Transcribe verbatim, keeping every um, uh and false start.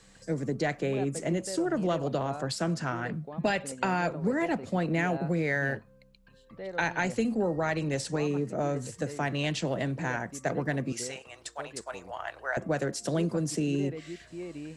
over the decades, and it's sort of leveled off for some time. But uh, we're at a point now where I, I think we're riding this wave of the financial impacts that we're going to be seeing in twenty twenty-one, where whether it's delinquency,